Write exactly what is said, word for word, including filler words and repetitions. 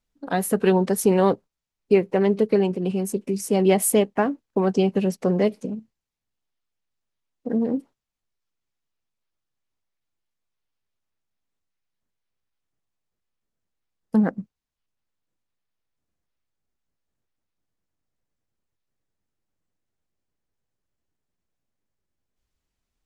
a esta pregunta, sino directamente que la inteligencia artificial ya sepa cómo tiene que responderte. Ujú. Ajá.